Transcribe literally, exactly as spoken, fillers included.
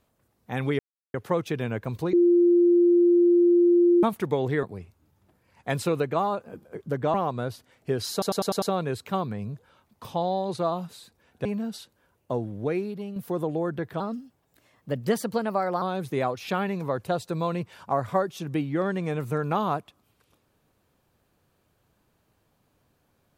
And we approach it in a complete comfortable here, aren't we? And so the God, the God promise, His Son is coming, calls us to awaiting for the Lord to come. The discipline of our lives, the outshining of our testimony, our hearts should be yearning, and if they're not,